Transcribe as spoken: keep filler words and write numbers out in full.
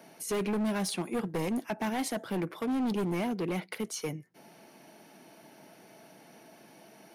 Ces agglomérations urbaines apparaissent après le premier millénaire de l'ère chrétienne.